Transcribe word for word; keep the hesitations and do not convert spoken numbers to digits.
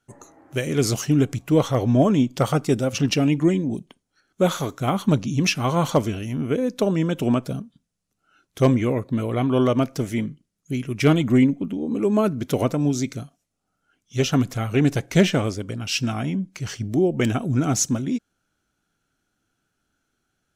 ואלה זוכים לפיתוח הרמוני תחת ידיו של ג'וני גרינווד. ואחר כך מגיעים שאר החברים ותורמים את תרומתם. תום יורק מעולם לא למד תווים, ואילו ג'וני גרינווד הוא מלומד בתורת המוזיקה. יש המתארים את הקשר הזה בין השניים כחיבור בין האונה השמאלית